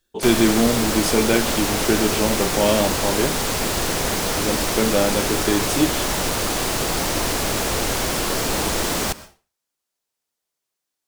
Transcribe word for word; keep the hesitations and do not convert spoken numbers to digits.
Des bombes ou des soldats qui vont tuer d'autres gens d'un point A à un point B. C'est un petit peu d'un côté éthique.